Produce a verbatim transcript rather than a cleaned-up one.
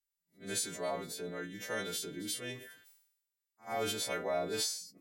Missus Robinson, are you trying to seduce me? I was just like, wow, this